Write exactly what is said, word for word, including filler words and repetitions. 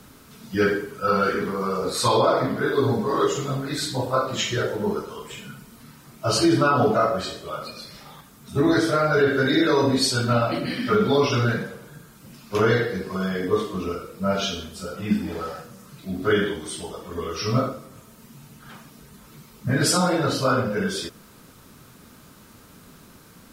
Jer e, sa ovakvim prijedlogom proračuna mi smo faktički jako bogata općina. A svi znamo u kakvoj situaciji smo. S druge strane, referiralo bi se na predložene projekte koje je gospođa načelnica iznijela u prijedlogu svoga proračuna. Mene samo jedna stvar interesira.